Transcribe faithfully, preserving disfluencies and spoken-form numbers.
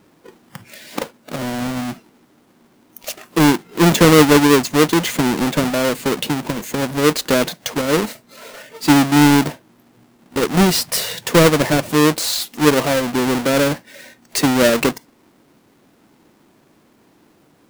Um, it internally regulates voltage from the internal dial of fourteen point four volts down to twelve. So you need at least twelve and a half volts, a little higher would be a little better, to uh, get